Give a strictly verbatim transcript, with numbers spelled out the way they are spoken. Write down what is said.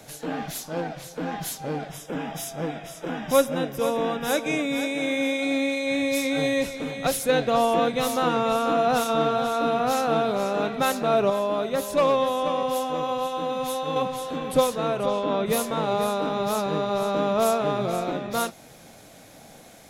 حزن تو نگیر از صدای من، من برای تو، تو برای من.